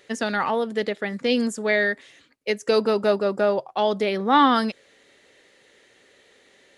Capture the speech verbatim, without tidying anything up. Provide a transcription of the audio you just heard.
owner, all of the different things where it's go, go, go, go, go all day long.